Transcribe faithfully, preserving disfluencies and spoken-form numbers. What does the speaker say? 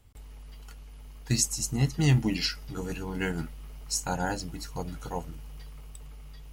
– Ты стеснять меня будешь? – говорил Левин, стараясь быть хладнокровным.